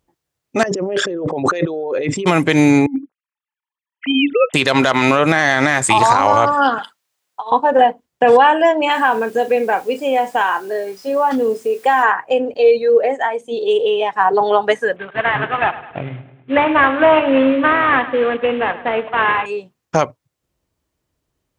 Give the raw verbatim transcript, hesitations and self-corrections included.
น่าจะไม่เคยดู ผมเคยดูไอ้ที่มันเป็น สีดำ ๆ แล้วหน้า หน้าสอี๋ขาวครับ อ อ๋อ เข้าใจ แต่ว่าเรื่องเนี้ยค่ะ มันจะเป็นแบบวิทยาศาสตร์เลย ชื่อว่า Nausicaa N A U S I C A A อะค่ะ ลอง ลองไปเสิร์ชดูก็ได้ แล้วก็แบบ อืม แนะนำเรื่องนี้มาก คือมันเป็นแบบไซไฟ ครับ